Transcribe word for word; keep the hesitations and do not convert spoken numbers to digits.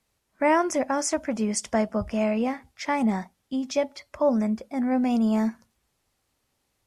Rounds are also produced by Bulgaria, China, Egypt, Poland and Romania.